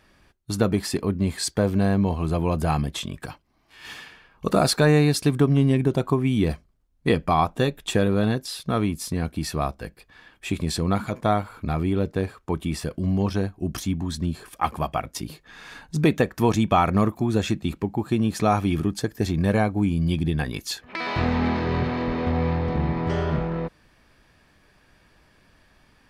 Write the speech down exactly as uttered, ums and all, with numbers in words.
Zda bych si od nich z pevné mohl zavolat zámečníka. Otázka je, jestli v domě někdo takový je. Je pátek, červenec, navíc nějaký svátek. Všichni jsou na chatách, na výletech, potí se u moře, u příbuzných, v akvaparcích. Zbytek tvoří pár norků zašitých po kuchyních s láhví v ruce, kteří nereagují nikdy na nic.